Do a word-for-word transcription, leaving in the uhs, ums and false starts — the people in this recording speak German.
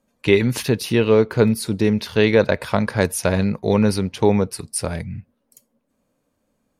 Geimpfte Tiere können zudem Träger der Krankheit sein, ohne Symptome zu zeigen.